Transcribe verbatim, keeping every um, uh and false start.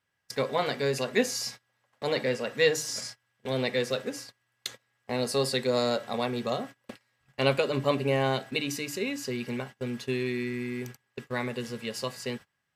It's got one that goes like this, one that goes like this, one that goes like this, and it's also got a whammy bar. And I've got them pumping out MIDI C Cs, so you can map them to the parameters of your soft synth